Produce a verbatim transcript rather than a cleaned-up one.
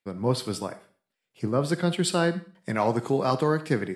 for most of his life. He loves the countryside and all the cool outdoor activities.